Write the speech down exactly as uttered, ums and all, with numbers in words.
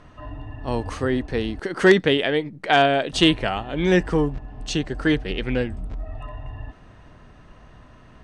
Oh, creepy. C creepy, I mean, uh, Chica. I'm gonna call Chica creepy, even though